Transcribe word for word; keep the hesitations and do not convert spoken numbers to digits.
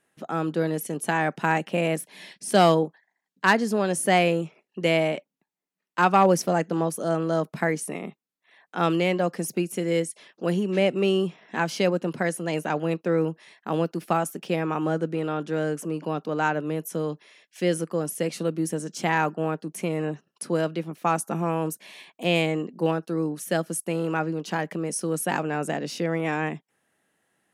um, during this entire podcast. So I just want to say that I've always felt like the most unloved person. Um, Nando can speak to this. When he met me, I've shared with him personal things I went through. I went through foster care, my mother being on drugs, me going through a lot of mental, physical, and sexual abuse as a child, going through ten, twelve different foster homes, and going through self-esteem. I've even tried to commit suicide when I was at a Sherian.